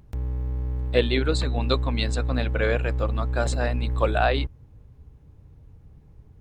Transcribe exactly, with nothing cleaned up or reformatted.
El libro segundo comienza con el breve retorno a casa de Nikolái.